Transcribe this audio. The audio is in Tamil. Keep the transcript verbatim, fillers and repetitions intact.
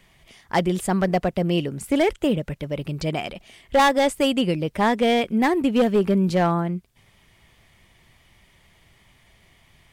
அதில் சம்பந்தப்பட்ட மேலும் சிலர் தேடப்பட்டு வருகின்றனர். ராகா செய்திகளுக்காக நான் திவ்யா வேகன் ஜான்.